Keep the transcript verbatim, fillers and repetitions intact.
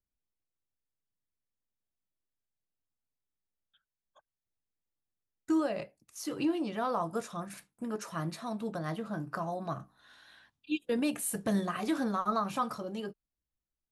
对，就因为你知道老歌传那个传唱度本来就很高嘛，一 remix 本来就很朗朗上口的那个。